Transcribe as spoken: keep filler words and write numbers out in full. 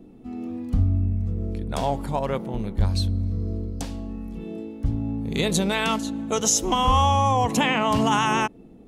Getting all caught up on the gossip, the ins and outs of the small town life.